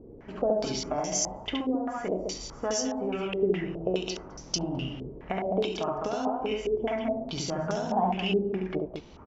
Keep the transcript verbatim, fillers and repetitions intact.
Please press two one six seven zero two eight D and date of birth is tenth December nineteen fifty.